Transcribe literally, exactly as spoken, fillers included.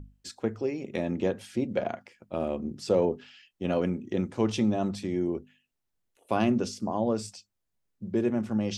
quickly and get feedback. Um, so, you know, in, in coaching them to find the smallest bit of information